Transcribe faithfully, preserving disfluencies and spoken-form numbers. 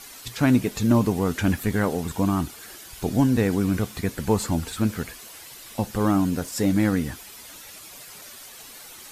trying to get to know the world, trying to figure out what was going on. But one day we went up to get the bus home to Swinford, up around that same area.